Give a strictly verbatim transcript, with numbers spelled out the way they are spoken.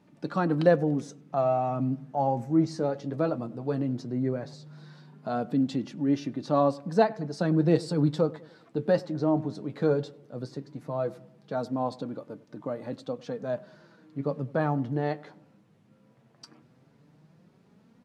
the kind of levels um, of research and development that went into the U S uh, vintage reissue guitars. Exactly the same with this. So we took the best examples that we could of a sixty-five Jazzmaster. We got the, the great headstock shape there. You've got the bound neck.